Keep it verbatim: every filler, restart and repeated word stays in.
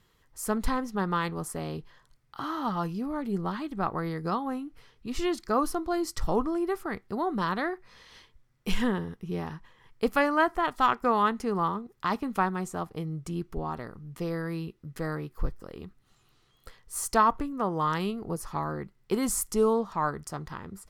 Sometimes my mind will say, oh, you already lied about where you're going. You should just go someplace totally different. It won't matter. Yeah. If I let that thought go on too long, I can find myself in deep water very, very quickly. Stopping the lying was hard. It is still hard sometimes.